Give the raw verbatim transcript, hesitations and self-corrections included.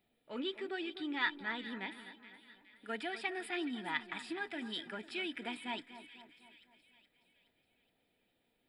荻窪行きが参ります。ご乗車の際には足元にご注意ください。